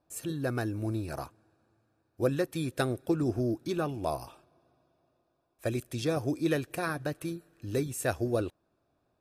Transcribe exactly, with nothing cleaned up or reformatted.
سلم المنيرة والتي تنقله إلى الله، فالاتجاه إلى الكعبة ليس هو